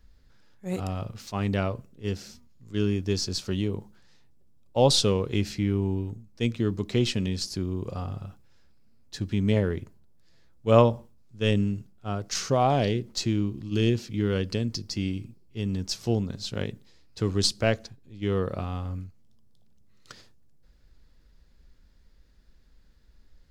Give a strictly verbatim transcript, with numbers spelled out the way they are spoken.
Right. Uh, find out if really this is for you. Also, if you think your vocation is to uh, to be married, well, then uh, try to live your identity in its fullness, right? To respect your um,